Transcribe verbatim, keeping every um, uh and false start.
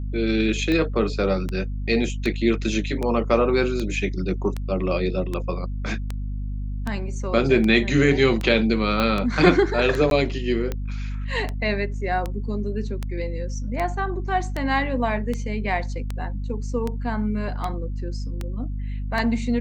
Ee, şey yaparız herhalde. En üstteki yırtıcı kim ona karar veririz bir şekilde kurtlarla, ayılarla falan. Hangisi Ben de olacak ne güveniyorum tabii. kendime ha. Her zamanki gibi. Evet ya, bu konuda da çok güveniyorsun. Ya sen bu tarz senaryolarda şey, gerçekten çok soğukkanlı anlatıyorsun bunu. Ben düşünür